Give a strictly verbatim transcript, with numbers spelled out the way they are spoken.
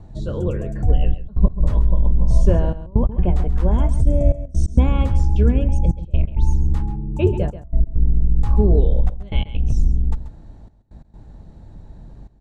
solar eclipse. So, I got the glasses, snacks, drinks, and chairs. Here you go. Cool. Thanks.